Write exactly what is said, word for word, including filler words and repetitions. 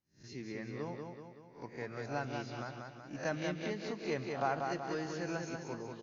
percibiendo, porque no es la misma. Y también pienso que en parte puede ser la psicología.